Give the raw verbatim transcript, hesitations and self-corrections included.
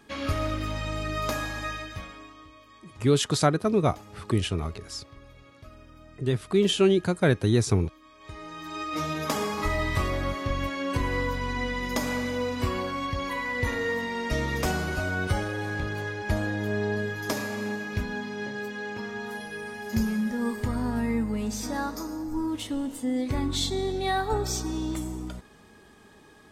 凝縮されたのが福音書なわけです。で、福音書に書かれたイエス様の自然是渺小